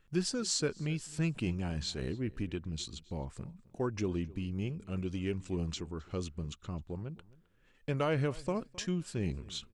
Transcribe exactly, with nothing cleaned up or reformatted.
"This has set me thinking, I say," repeated Missus Boffin, cordially beaming under the influence of her husband's compliment. "And I have thought two things.